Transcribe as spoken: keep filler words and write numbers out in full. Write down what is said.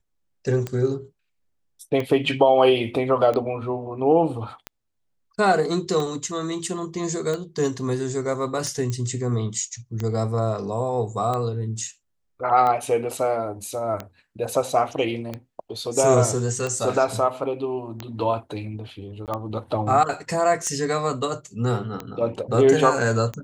Tranquilo. Tem feito de bom aí? Tem jogado algum jogo novo? Cara, então, ultimamente eu não tenho jogado tanto, mas eu jogava bastante antigamente. Tipo, jogava LoL, Valorant. Ah, essa é dessa, dessa, dessa safra aí, né? Eu sou Sou, sou da, dessa sou da safra. safra do, do Dota ainda, filho. Eu jogava o Dota um. Ah, caraca, você jogava Dota? Não, não, não. Dota, eu Dota jogo, é, é Dota.